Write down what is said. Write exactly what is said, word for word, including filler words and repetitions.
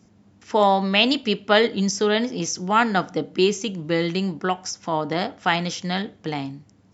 for many people, insurance is one of the basic building blocks for the financial plan